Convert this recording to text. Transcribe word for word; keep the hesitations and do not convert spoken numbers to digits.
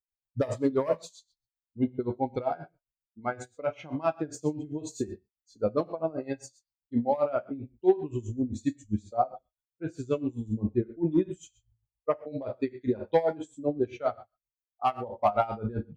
das melhores, muito pelo contrário, mas para chamar a atenção de você, cidadão paranaense, que mora em todos os municípios do estado, precisamos nos manter unidos para combater criatórios, não deixar água parada dentro